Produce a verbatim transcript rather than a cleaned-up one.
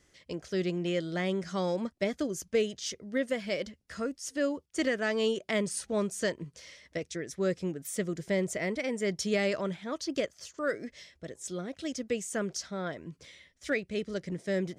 including near Langholm, Bethells Beach, Riverhead, Coatesville, Titirangi and Swanson. Vector is working with Civil Defence and N Z T A on how to get through, but it's likely to be some time. Three people are confirmed